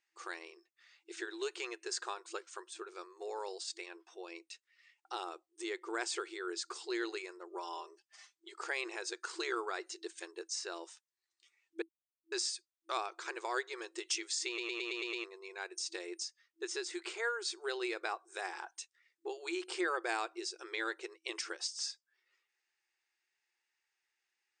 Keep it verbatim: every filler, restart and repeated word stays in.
Crane. If you're looking at this conflict from sort of a moral standpoint, uh, the aggressor here is clearly in the wrong. Ukraine has a clear right to defend itself. But this uh, kind of argument that you've seen in the United States that says, who cares really about that? What we care about is American interests.